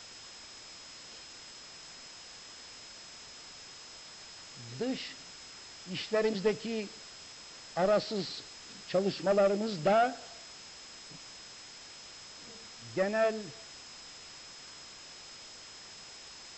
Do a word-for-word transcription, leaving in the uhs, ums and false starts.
Dış işlerimizdeki arasız çalışmalarımız da genel